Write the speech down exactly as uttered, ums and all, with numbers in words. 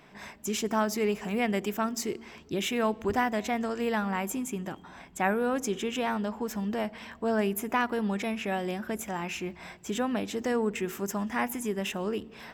即使到距离很远的地方去，也是由不大的战斗力量来进行的。假如有几支这样的护从队为了一次大规模战事而联合起来时，其中每支队伍只服从他自己的首领，